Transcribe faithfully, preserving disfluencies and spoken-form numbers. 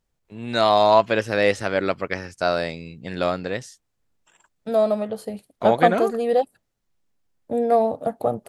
No, pero se debe saberlo porque has estado en, en Londres. No, no me lo sé. ¿A ¿Cómo que cuántas no? libras? No, ¿a cuánto?